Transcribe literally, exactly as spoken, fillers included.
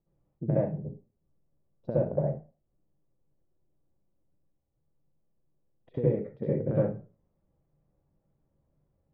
Bank. चल भाई। ठीक ठीक डन।